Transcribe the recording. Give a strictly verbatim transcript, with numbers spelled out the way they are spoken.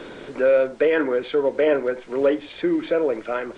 the bandwidth, servo bandwidth, relates to settling time.